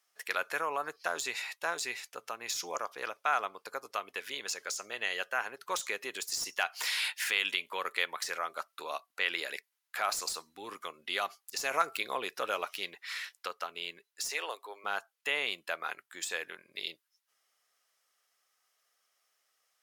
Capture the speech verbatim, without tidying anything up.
hetkellä. Terolla on nyt täysi, täysi tota niin, suora vielä päällä, mutta katsotaan miten viimeisen kanssa menee. Ja tämähän nyt koskee tietysti sitä Feldin korkeimmaksi rankattua peliä, eli Castles of Burgundia. Ja se ranking oli todellakin, tota niin, silloin kun mä tein tämän kyselyn, niin